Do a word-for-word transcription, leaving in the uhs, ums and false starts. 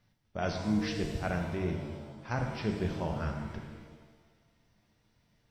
و از گوشت پرنده هر چه بخواهند